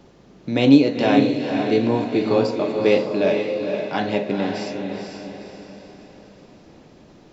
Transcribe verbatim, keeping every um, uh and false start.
Many a time they move because of bad blood, unhappiness.